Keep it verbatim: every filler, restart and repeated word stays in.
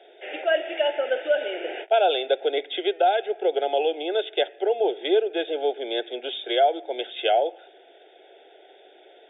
E qualificação da sua renda. Para além da conectividade, o programa Lominas quer promover o desenvolvimento industrial e comercial